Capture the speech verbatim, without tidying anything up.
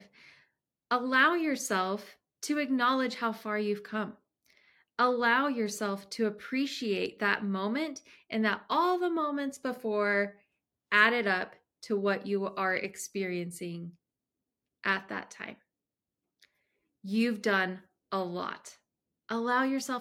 allow yourself to acknowledge how far you've come. Allow yourself to appreciate that moment and that all the moments before added up to what you are experiencing at that time. You've done a lot. Allow yourself